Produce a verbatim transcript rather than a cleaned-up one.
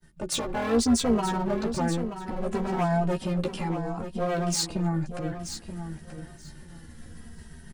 But Sir Bors and Sir Lionel departed, and within a while they came to Camelot, where was King Arthur.